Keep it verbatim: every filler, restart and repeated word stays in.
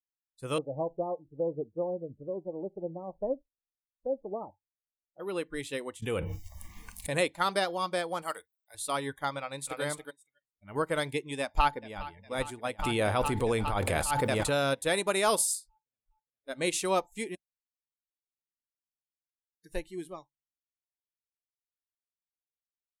To those that helped out, and to those that joined, and to those that are listening now, thanks. Thanks a lot. I really appreciate what you're doing. And hey, Combat Wombat one hundred, I saw your comment on Instagram, on Instagram. And I'm working on getting you that pocket me out of you. I'm glad you like the uh, Healthy Bullying Podcast. And uh, to anybody else that may show up, to thank you as well.